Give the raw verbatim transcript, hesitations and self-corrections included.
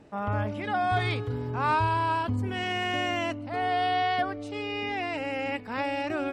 あ広い集めてうちへ帰る